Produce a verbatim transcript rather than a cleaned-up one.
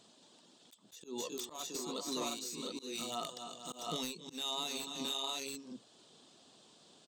to approximately uh, zero point nine nine